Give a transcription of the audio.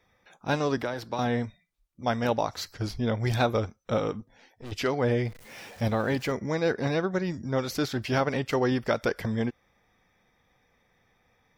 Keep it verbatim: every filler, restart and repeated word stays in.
I know the guys by my mailbox because, you know, we have a, a H O A, and our H O A, when it, and everybody noticed this, if you have an H O A, you've got that community